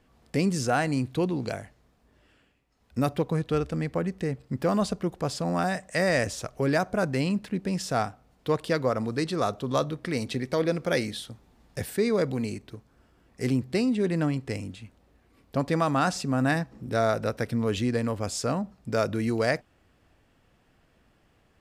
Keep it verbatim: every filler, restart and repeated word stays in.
Tem design em todo lugar. Na tua corretora também pode ter. Então a nossa preocupação é, é essa, olhar para dentro e pensar, estou aqui agora, mudei de lado, estou do lado do cliente, ele está olhando para isso. É feio ou é bonito? Ele entende ou ele não entende? Então tem uma máxima, né, da, da tecnologia e da inovação, da, do U X,